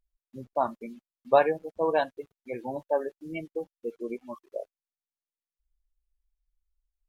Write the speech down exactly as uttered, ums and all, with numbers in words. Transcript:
un camping, varios restaurantes y algún establecimiento de turismo rural.